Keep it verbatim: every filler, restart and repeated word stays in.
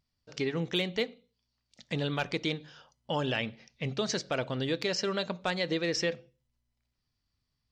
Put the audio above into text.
adquirir un cliente en el marketing online. Entonces, para cuando yo quiera hacer una campaña, debe de ser